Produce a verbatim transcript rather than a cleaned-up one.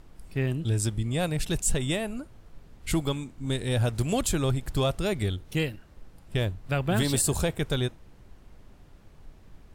כן. לאיזה בניין יש לציין שהוא גם, הדמות שלו היא קטועת רגל. כן. כן. והיא משוחקת על יד...